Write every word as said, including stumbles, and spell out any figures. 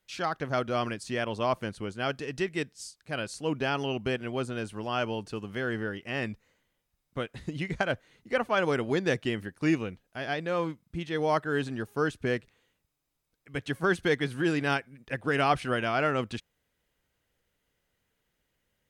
shocked of how dominant Seattle's offense was. Now, it, d- it did get s- kind of slowed down a little bit, and it wasn't as reliable until the very, very end. But you gotta you gotta find a way to win that game if you're Cleveland. I, I know P J Walker isn't your first pick, but your first pick is really not a great option right now. I don't know if Desha-